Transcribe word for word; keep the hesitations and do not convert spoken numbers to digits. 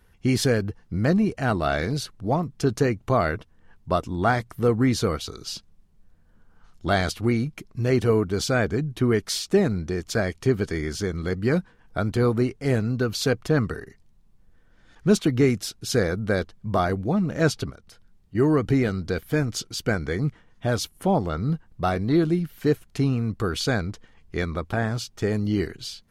He said many allies want to take part but lack the resources. Last week, NATO decided to extend its activities in Libya until the end of September. Mister Gates said that, by one estimate, European defense spending has fallen by nearly fifteen percent in the past ten years.